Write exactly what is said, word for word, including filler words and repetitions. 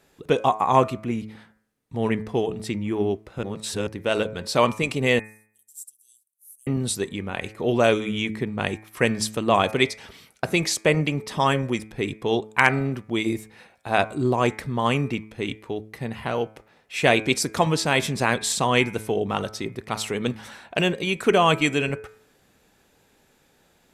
but are arguably more important in your personal development. So I'm thinking here, friends that you make, although you can make friends for life, but it's, I think, spending time with people and with uh, like-minded people can help shape. It's the conversations outside of the formality of the classroom, and and an, you could argue that an